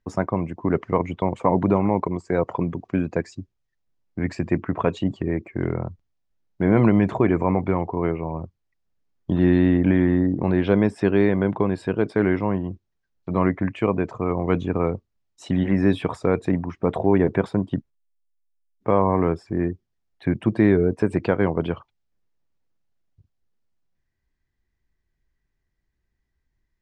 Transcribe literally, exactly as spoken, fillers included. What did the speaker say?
cinquante du coup la plupart du temps. Enfin, au bout d'un moment, on commençait à prendre beaucoup plus de taxis, vu que c'était plus pratique et que. euh, Mais même le métro, il est vraiment bien en Corée, genre. euh, Il est, il est- On n'est jamais serré, et même quand on est serré, tu sais, les gens, ils, c'est dans leur culture d'être, euh, on va dire, euh, civilisés sur ça, tu sais, ils bougent pas trop, il y a personne qui parle, c'est, c'est- tout est, euh, tu sais, c'est carré, on va dire.